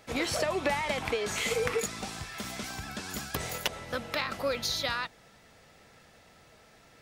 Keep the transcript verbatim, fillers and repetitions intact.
You're so bad at this. The backward shot.